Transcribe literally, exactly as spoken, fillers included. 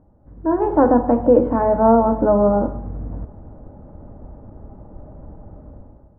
Knowledge of the package, however, was lower.